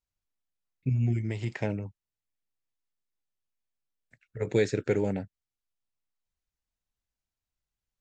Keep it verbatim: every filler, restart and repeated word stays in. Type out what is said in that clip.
Muy mexicano, pero puede ser peruana.